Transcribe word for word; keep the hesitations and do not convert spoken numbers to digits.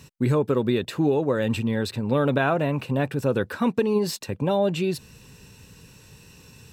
We hope it'll be a tool where engineers can learn about and connect with other companies, technologies,